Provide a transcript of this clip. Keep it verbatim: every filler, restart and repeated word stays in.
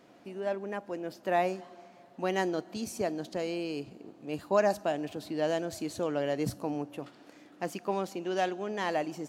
Sin duda alguna, pues nos trae buenas noticias, nos trae mejoras para nuestros ciudadanos y eso lo agradezco mucho. Así como sin duda alguna a la licenciada